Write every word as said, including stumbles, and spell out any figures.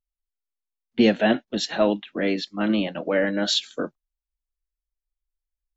The event was held to raise money and awareness for